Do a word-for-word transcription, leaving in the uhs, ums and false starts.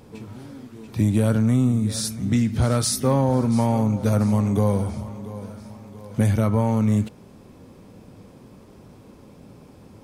دیگر نیست بی پرستار ماند درمانگاه، مهربانی